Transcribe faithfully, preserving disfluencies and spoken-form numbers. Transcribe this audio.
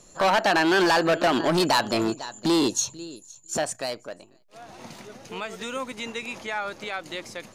कहता ना लाल बटन वही दाब दें, प्लीज सब्सक्राइब कर दें। मजदूरों की जिंदगी क्या होती है आप देख सकते हैं।